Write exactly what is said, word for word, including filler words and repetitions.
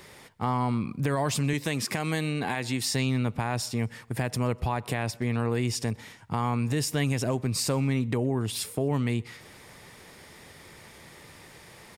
Um, there are some new things coming, as you've seen in the past. You know, we've had some other podcasts being released, and um, this thing has opened so many doors for me.